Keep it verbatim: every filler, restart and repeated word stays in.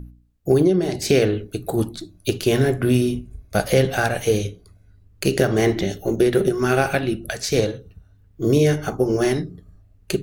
Winyo me acel pi kuc I kin adui pa L R A ki gamente obedo I maka alip acel mia abungwen